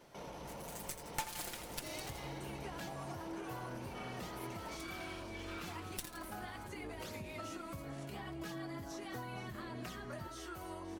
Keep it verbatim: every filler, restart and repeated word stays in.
Как я в снах тебя вижу, как по ночам я одна брошу.